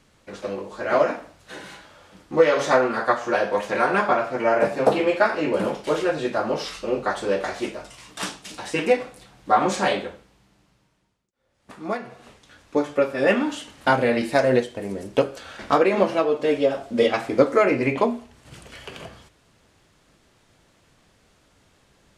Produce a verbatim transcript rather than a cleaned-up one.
Los tengo que coger ahora. Voy a usar una cápsula de porcelana para hacer la reacción química y bueno, pues necesitamos un cacho de calcita. Así que vamos a ello. Bueno, pues procedemos a realizar el experimento. Abrimos la botella de ácido clorhídrico.